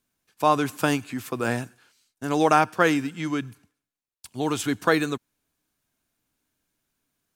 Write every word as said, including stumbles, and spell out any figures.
Father, thank you for that. And Lord, I pray that you would, Lord, as we prayed in the